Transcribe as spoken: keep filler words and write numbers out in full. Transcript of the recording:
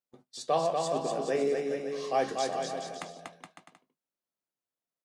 Starts with the Palladium hydroxide.